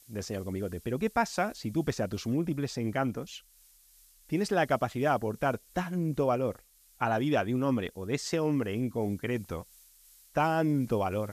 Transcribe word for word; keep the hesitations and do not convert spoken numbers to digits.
del señor con bigote. Pero ¿qué pasa si tú, pese a tus múltiples encantos, tienes la capacidad de aportar tanto valor a la vida de un hombre o de ese hombre en concreto, tanto valor,